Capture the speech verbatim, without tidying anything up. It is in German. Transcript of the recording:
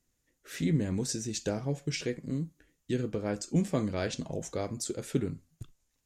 Vielmehr muss sie sich darauf beschränken, ihre bereits umfangreichen Aufgaben zu erfüllen.